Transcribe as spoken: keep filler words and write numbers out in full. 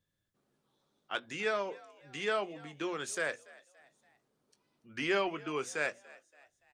Uh, D L D L will be doing a set. D L would do a set.